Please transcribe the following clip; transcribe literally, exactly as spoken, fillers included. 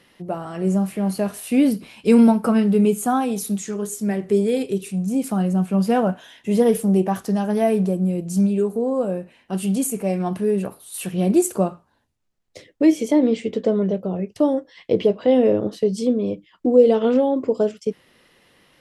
Ben, les influenceurs fusent et on manque quand même de médecins et ils sont toujours aussi mal payés. Et tu te dis, enfin, les influenceurs, euh, je veux dire, ils font des partenariats, ils gagnent dix mille euros. euh, Enfin, tu te dis, c'est quand même un peu genre surréaliste, quoi. Oui, c'est ça, mais je suis totalement d'accord avec toi, hein. Et puis après, euh, on se dit, mais où est l'argent pour rajouter?